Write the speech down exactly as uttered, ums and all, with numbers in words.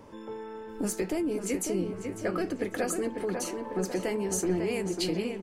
Воспитание детей – какой-то прекрасный путь. Воспитание сыновей и дочерей.